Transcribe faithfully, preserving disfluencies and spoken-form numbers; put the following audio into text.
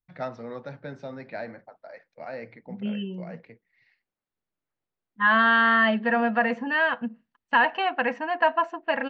descansa, uno está pensando en que, ay, me falta esto, ay, hay que comprar esto, ay, Sí. que... Ay, pero me parece una, ¿sabes qué? Me parece una etapa súper